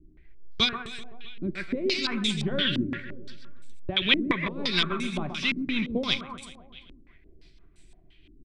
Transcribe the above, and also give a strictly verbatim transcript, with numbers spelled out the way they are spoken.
But a state like New Jersey, that went for Biden, I believe, by sixteen points,